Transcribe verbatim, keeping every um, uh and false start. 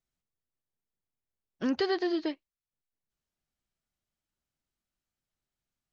嗯，对对对对对，